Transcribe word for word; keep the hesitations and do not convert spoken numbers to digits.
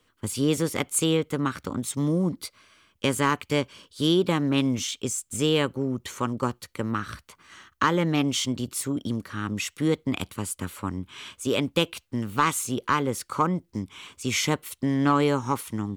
Was Jesus erzählte, machte uns Mut. Er sagte, jeder Mensch ist sehr gut von Gott gemacht. Alle Menschen, die zu ihm kamen, spürten etwas davon. Sie entdeckten, was sie alles konnten. Sie schöpften neue Hoffnung.